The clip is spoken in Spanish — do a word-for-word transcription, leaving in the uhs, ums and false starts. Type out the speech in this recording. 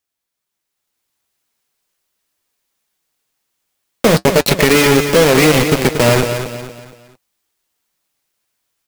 Querido, todo bien, ¿tú qué tal?